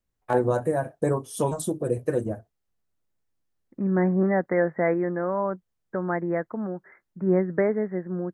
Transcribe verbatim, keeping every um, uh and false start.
al batear, pero son superestrellas. Imagínate, o sea, y uno tomaría como diez veces, es mucho.